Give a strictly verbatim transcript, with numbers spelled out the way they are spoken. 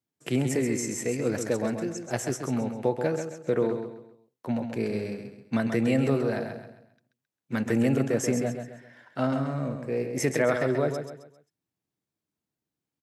quince, dieciséis o las que aguantes, haces como pocas, pero como que manteniendo la, manteniéndote así en la... Ah, ok. ¿Y se trabaja igual?